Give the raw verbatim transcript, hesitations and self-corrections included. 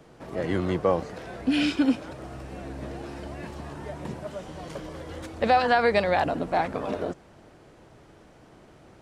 Yeah, you and me both. If I was ever gonna ride on the back of one of those